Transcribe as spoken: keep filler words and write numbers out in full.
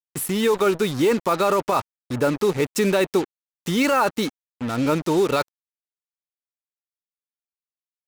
ಸಿಇಒಗಳ್ದು ಏನ್ ಪಗಾರೋಪ, ಇದಂತೂ ಹೆಚ್ಚಿಂದಾಯ್ತು. ತೀರಾ ಅತಿ. ನಂಗಂತೂ ರಕ್